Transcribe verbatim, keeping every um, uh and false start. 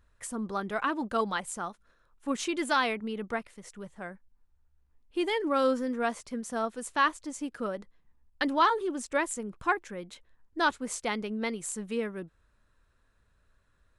some blunder, I will go myself, for she desired me to breakfast with her." He then rose and dressed himself as fast as he could, and while he was dressing, Partridge, notwithstanding many severe rebukes,